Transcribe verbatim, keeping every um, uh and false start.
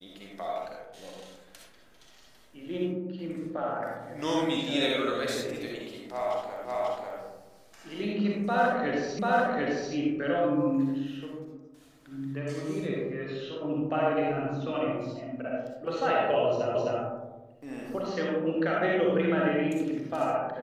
Linkin Park, no? I Linkin Park. Non mi dire che non ho mai sentito i Linkin Park, Park. I Linkin Park, Park sì, però devo dire che sono un paio di canzoni, mi sembra. Lo sai cosa? cosa? Mm. Forse un capello prima dei Linkin Park.